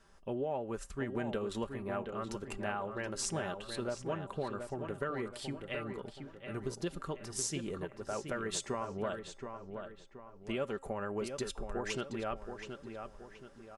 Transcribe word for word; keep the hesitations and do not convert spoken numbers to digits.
A wall with three windows looking out onto the canal ran aslant, so that one corner formed a very acute angle, and it was difficult to see in it without very strong light. The other corner was disproportionately up.